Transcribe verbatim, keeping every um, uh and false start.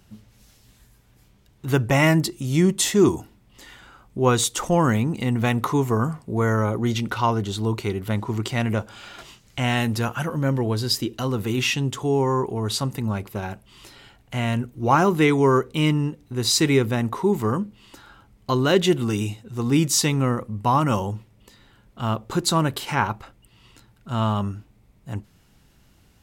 The band U two was touring in Vancouver, where uh, Regent College is located, Vancouver, Canada. And uh, I don't remember, was this the Elevation Tour or something like that? And while they were in the city of Vancouver, allegedly the lead singer Bono uh, puts on a cap um, and